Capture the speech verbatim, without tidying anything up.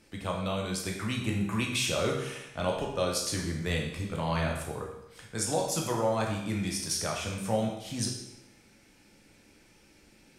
become known as the Greek and Greek Show, and I'll put those two in there. Keep an eye out for it. There's lots of variety in this discussion, from his